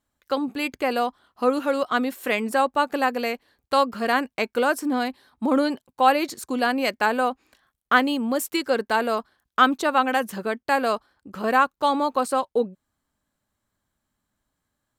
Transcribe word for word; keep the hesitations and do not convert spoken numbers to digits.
complete केलो हळू हळू आमी फ्रेंड जावपाक लागले तो घरान एकलोच न्हय म्हणून कॉलेज स्कुलान येतालो आनी मस्ती करतालो आमच्या वांगडा झगडटालो घरा कोमो कसो ओग